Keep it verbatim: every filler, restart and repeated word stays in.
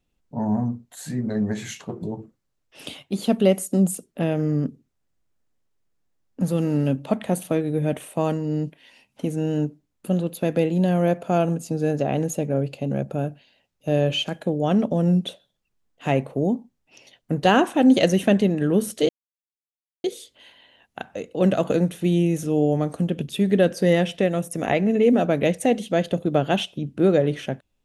und ziehen irgendwelche Strippen. Ich habe letztens ähm, so eine Podcast-Folge gehört von diesen, von so zwei Berliner Rappern, beziehungsweise der eine ist ja, glaube ich, kein Rapper, äh, Shake One und Heiko. Und da fand ich, also ich fand den lustig äh, und auch irgendwie so, man konnte Bezüge dazu herstellen aus dem eigenen Leben, aber gleichzeitig war ich doch überrascht, wie bürgerlich Shake